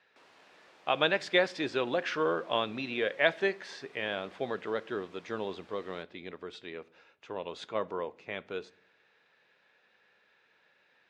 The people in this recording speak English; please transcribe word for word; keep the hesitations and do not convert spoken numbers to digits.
Uh, my next guest is a lecturer on media ethics and former director of the journalism program at the University of Toronto Scarborough campus.